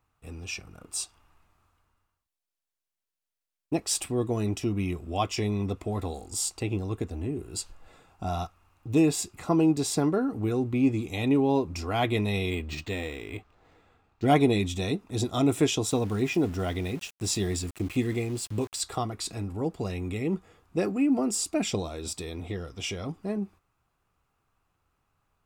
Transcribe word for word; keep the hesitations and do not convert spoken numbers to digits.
in the show notes. Next, we're going to be watching the portals, taking a look at the news. Uh, this coming December will be the annual Dragon Age Day. Dragon Age Day is an unofficial celebration of Dragon Age, the series of computer games, books, comics, and role-playing game that we once specialized in here at the show, and